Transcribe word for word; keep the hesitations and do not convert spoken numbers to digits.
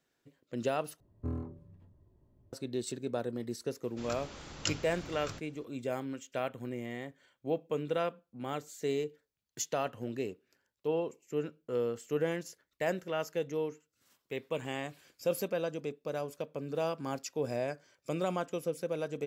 पंजाब की डेटशीट के बारे में डिस्कस करूंगा कि टेंथ क्लास के जो एग्ज़ाम स्टार्ट होने हैं वो पंद्रह मार्च से स्टार्ट होंगे। तो स्टूडेंट्स टेंथ क्लास का जो पेपर हैं, सबसे पहला जो पेपर है उसका पंद्रह मार्च को है। पंद्रह मार्च को सबसे पहला जो